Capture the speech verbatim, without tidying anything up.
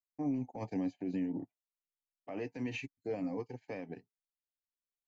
Não encontra mais friozinho de iogurte. Paleta mexicana, outra febre.